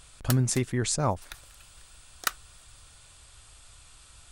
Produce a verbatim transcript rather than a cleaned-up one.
Come and see for yourself.